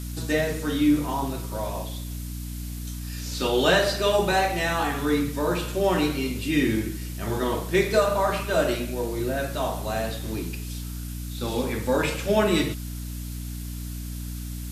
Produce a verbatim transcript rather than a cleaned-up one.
dead for you on the cross. So let's go back now and read verse twenty in Jude, and we're going to pick up our study where we left off last week. So in verse twenty